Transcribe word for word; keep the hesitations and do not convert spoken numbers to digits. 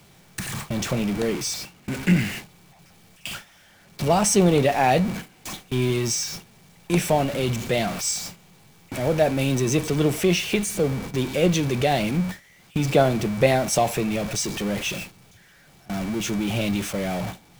and twenty degrees. The last thing we need to add is if on edge bounce. Now what that means is if the little fish hits the, the edge of the game, he's going to bounce off in the opposite direction, um, which will be handy for our